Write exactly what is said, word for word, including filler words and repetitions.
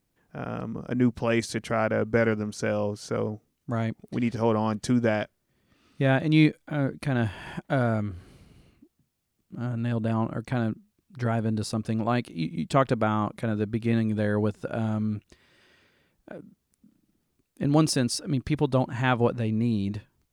um, a new place to try to better themselves. So right. we need to hold on to that. Yeah, and you uh, kind of um, uh, nail down or kind of drive into something like you, you talked about kind of the beginning there with, um, uh, in one sense, I mean, people don't have what they need